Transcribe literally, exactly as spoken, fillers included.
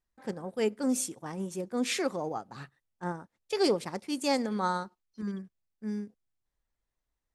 可能会更喜欢一些，更适合我吧。嗯，这个有啥推荐的吗？嗯嗯